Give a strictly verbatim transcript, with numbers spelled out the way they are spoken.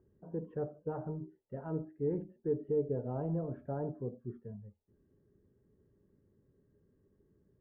Landwirtschaftssachen der Amtsgerichtsbezirke Rheine und Steinfurt zuständig.